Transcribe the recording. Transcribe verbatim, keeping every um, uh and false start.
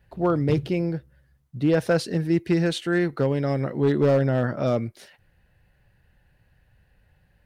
we're making D F S M V P history going on. We, we are in our um,